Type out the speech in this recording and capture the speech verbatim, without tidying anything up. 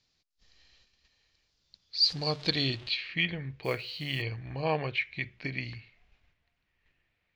смотреть фильм плохие мамочки три